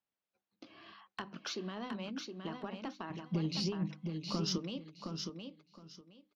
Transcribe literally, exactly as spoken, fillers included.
Aproximadament la quarta part del zinc consumit consumit consumit